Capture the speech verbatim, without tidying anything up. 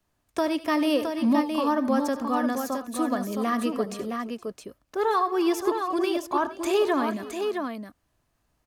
तरिकाले म कर बचत गर्न सक्छु भन्ने लागेको थियो, तर अब यसको कुनै अर्थै रहेन।